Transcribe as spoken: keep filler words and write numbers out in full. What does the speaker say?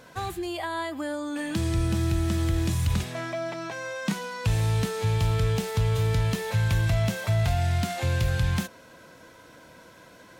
Me, I will lose.